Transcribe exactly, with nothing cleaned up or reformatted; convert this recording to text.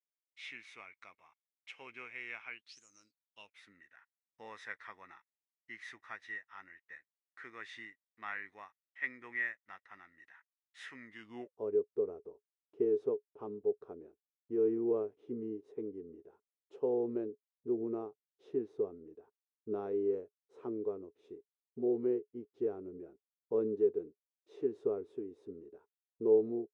실수할까봐 초조해야 할 필요는 없습니다. 어색하거나 익숙하지 않을 땐 그것이 말과 행동에 나타납니다. 숨기기 어렵더라도 계속 반복하면 여유와 힘이 생깁니다. 처음엔 누구나 실수합니다. 나이에 상관없이 몸에 익지 않으면 언제든 실수할 수 있습니다. 너무